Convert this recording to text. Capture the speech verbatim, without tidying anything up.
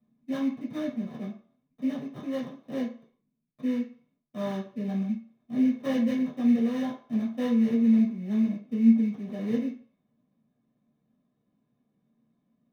l'antipatica, l'antipatica, oh finalmente, ogni poi devi stare l'ora e una cosa che non ti danno, che non ti danno,